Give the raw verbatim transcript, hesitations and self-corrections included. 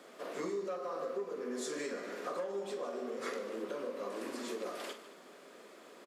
ရိုးရိုးသားသားနဲ့ပုံမှန်နဲ့ဆွေးနေတာအကောင်းဆုံးဖြစ်ပါလိမ့်မယ်ဆိုတော့တော့တော့ဒါကိုသိချင်တာ